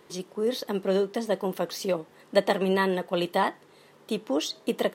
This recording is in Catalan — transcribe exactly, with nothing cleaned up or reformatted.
i cuirs en productes de confecció, determinant-ne qualitat, tipus i tractament.